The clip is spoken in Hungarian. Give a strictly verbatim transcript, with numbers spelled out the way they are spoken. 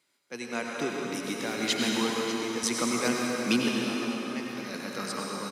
Pedig már több digitális megoldás létezik, amivel minden megfelelhet az adott